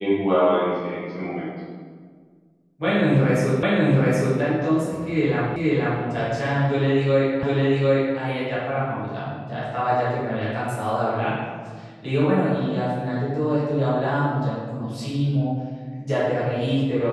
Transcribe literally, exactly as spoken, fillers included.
quién jugaba en ese, en ese momento. Bueno, y resulta, bueno, y resulta entonces que de la, que de la muchacha, yo le digo, yo le digo a ella ya para cuando ya, ya estaba ya que me había cansado de hablar. Le digo, bueno, y al final de todo esto ya hablamos, ya nos conocimos, ya te reíste,